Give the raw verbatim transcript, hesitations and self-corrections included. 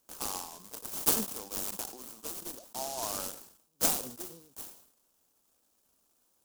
um, instantly that was rated R that didn't